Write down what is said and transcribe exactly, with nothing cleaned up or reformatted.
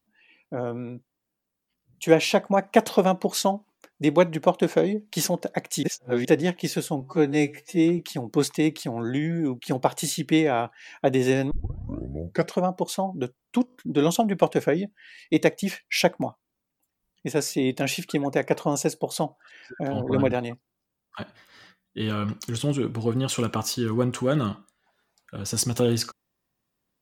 Euh, tu as chaque mois quatre-vingts pour cent des boîtes du portefeuille qui sont actives, c'est-à-dire qui se sont connectées, qui ont posté, qui ont lu ou qui ont participé à, à des événements. quatre-vingts pour cent de, tout, de l'ensemble du portefeuille est actif chaque mois. Et ça, c'est un chiffre qui est monté à quatre-vingt-seize pour cent euh, ouais. le mois dernier. Ouais. Et euh, justement, pour revenir sur la partie one-to-one, euh, ça se matérialise